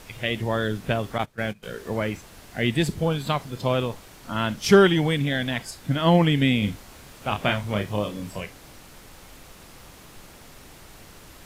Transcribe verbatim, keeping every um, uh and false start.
Cage Warriors belt wrapped around your waist. Are you disappointed it's not for the title? And surely a win here next can only mean that Bantamweight title in sight.